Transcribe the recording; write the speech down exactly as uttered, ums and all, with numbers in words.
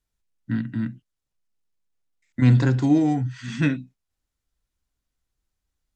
Mm, mm. Mentre tu